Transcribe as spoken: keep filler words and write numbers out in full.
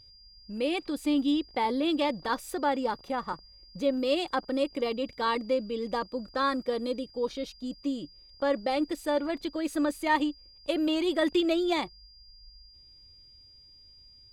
में तुसें गी पैह्लें गै दस बारी आखेआ हा जे में अपने क्रैडिट कार्ड दे बिल दा भुगतान करने दी कोशश कीती पर बैंक सर्वर च कोई समस्या ही। एह् मेरी गलती नेईं ऐ!